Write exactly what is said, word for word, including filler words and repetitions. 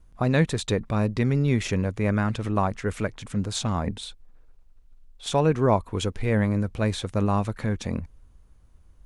I noticed it by a diminution of the amount of light reflected from the sides. Solid rock was appearing in the place of the lava coating.